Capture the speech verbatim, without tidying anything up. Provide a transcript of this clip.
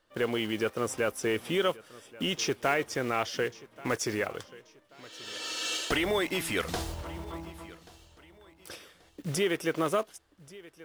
прямые видеотрансляции эфиров и читайте наши материалы. Прямой эфир. Девять лет назад